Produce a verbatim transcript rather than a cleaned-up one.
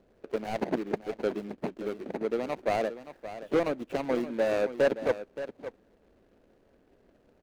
penarsi rispetto alle iniziative che si potevano fare, sono diciamo il terzo